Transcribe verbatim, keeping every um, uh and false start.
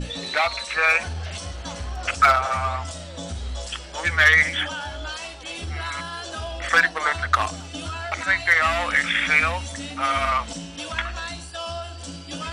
Doctor J, uh, Louis Mays, Freddie Biletnikoff. I think they all excelled. Uh,